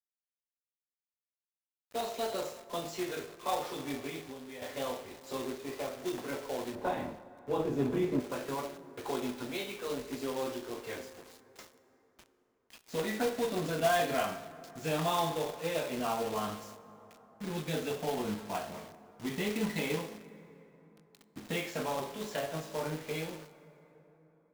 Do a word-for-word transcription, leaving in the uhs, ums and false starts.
Just let us consider how should we breathe when we are healthy, so that we have good breath all the time. What is a breathing pattern according to medical and physiological textbooks? So if I put on the diagram the amount of air in our lungs, we would get the following pattern. We take inhale, it takes about two seconds for inhale,